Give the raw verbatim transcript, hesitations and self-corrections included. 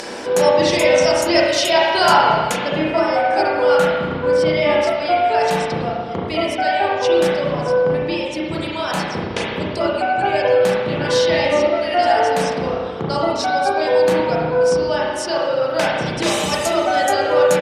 Побежит за следующий октав, набивая карманы, мы теряем свои качества, перестаем чувствовать, любить и понимать. В итоге преданность превращается в предательство. На лучшего своего друга посылаем целую рать, идем по темной дороге.